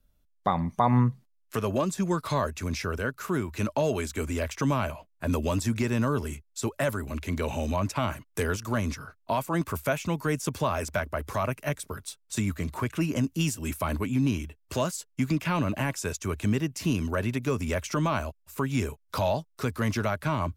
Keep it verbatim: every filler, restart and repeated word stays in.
Pam, pam. For the ones who work hard to ensure their crew can always go the extra mile, and the ones who get in early so everyone can go home on time, there's Grainger, offering professional-grade supplies backed by product experts so you can quickly and easily find what you need. Plus, you can count on access to a committed team ready to go the extra mile for you. Call, click Grainger dot com,